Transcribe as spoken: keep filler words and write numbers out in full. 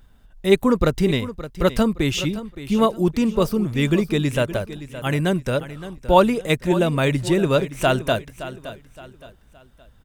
एकूण प्रथिने प्रथम पेशी किंवा ऊतींपासून वेगळी केली जातात आणि नंतर पॉलीॲक्रिलामाइड जेलवर चालतात.